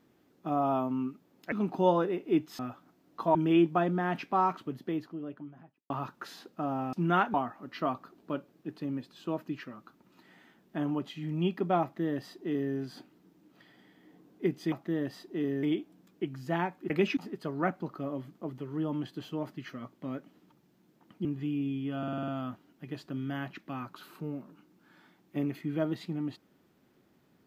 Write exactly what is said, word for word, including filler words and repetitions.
Um, I can call it, it's uh, called Made by Matchbox, but it's basically like a Matchbox. Uh, it's not a car or truck, but it's a Mister Softee truck. And what's unique about this is, it's a, this is a exact, I guess you, it's a replica of, of the real Mister Softee truck, but in the, uh, I guess the Matchbox form. And if you've ever seen a Mister